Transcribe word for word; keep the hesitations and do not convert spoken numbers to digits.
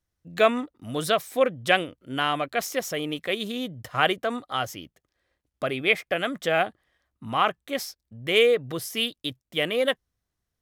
गम् मुज़फ़्फ़र् जङ्ग् नामकस्य सैनिकैः धारितम् आसीत्, परिवेष्टनं च मार्किस् दे बुस्सी इत्यनेन कृतम्।